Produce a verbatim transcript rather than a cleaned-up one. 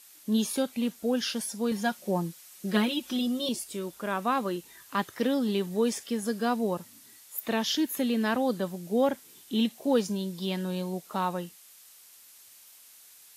Несет ли Польша свой закон? Горит ли местью кровавой, открыл ли войски заговор? Страшится ли народов гор, иль козни Генуи лукавой?